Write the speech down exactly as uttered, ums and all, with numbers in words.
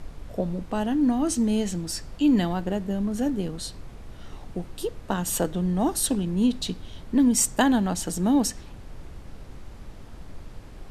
como para nós mesmos e não agradamos a Deus. O que passa do nosso limite não está nas nossas mãos